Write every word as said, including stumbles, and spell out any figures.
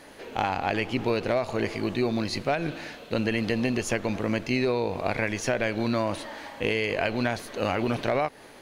a, al equipo de trabajo del Ejecutivo Municipal, donde el Intendente se ha comprometido a realizar algunos, eh, algunas, algunos trabajos.